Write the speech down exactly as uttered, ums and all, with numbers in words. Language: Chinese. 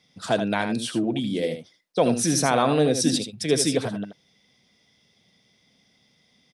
很难处理耶、欸。这种自杀然后那个事情，这个是一个很难。